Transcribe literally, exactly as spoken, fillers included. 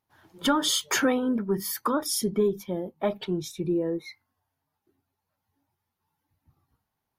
Josh trained with Scott Sedita Acting Studios.